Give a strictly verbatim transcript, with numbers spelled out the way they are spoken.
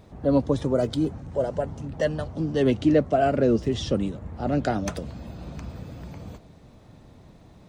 Le hemos puesto por aquí, por la parte interna, un D B Killer para reducir sonido. Arranca la moto.